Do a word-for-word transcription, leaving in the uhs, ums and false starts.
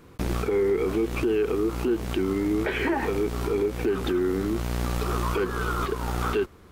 Euh, on va faire, on va faire deux, on va faire deux.